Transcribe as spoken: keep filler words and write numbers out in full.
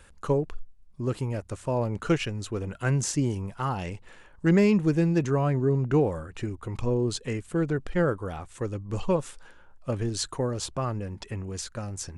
Cope, looking at the fallen cushions with an unseeing eye, remained within the drawing-room door to compose a further paragraph for the behoof of his correspondent in Wisconsin.